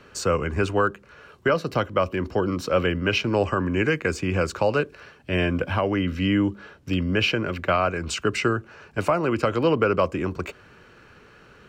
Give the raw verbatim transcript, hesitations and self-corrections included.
So in his work, we also talk about the importance of a missional hermeneutic, as he has called it, and how we view the mission of God in Scripture. And finally, we talk a little bit about the implications